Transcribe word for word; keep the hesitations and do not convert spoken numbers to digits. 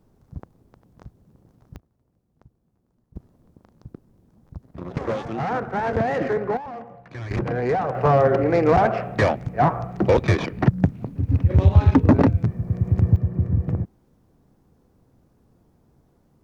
I'm trying to answer him. Go on. Can I get uh, yeah, for, you mean lunch? Yeah. Yeah. Okay, sir.